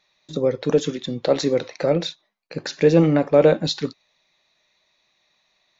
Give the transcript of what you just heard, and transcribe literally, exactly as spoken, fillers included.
d'obertures horitzontals i verticals que expressen una clara estructura.